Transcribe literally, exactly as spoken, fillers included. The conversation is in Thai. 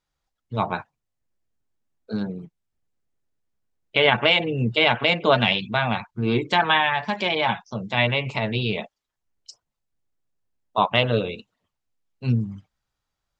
นึกออกปะเออแกอยากเล่นแกอยากเล่นตัวไหนอีกบ้างล่ะหรือจะมาถ้าแกอยากสนใจเล่นแครี่อ่ะบอกได้เลยอืม